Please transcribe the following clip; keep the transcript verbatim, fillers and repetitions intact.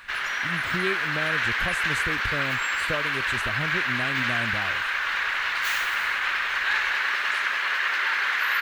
You can create and manage a custom estate plan starting at just one hundred ninety-nine dollars.